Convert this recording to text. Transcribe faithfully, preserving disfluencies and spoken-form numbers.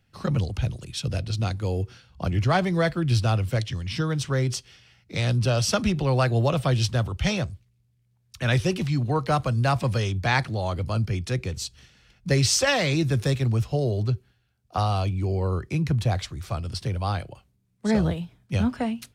criminal penalty. So that does not go on your driving record, does not affect your insurance rates. And uh, some people are like, well, what if I just never pay them? And I think if you work up enough of a backlog of unpaid tickets, they say that they can withhold uh, your income tax refund of the state of Iowa. Really? So, yeah. Okay.